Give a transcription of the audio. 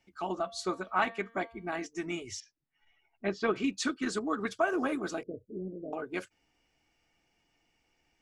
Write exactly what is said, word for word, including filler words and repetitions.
he called up so that I could recognize Denise. And so he took his award, which by the way was like a three hundred dollar gift.